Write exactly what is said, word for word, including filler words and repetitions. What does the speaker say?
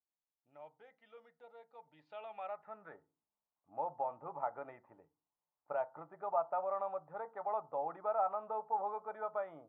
ନବେ କିଲୋମିଟର ଏକ ବିଶାଳ ମାରାଥନରେ ମୋ ବନ୍ଧୁ ଭାଗ ନେଇଥିଲେ। ପ୍ରାକୃତିକ ବାତାବରଣ ମଧ୍ୟରେ କେବଳ ଦୌଡ଼ିବାର ଆନନ୍ଦ ଉପଭୋଗ କରିବା ପାଇଁ।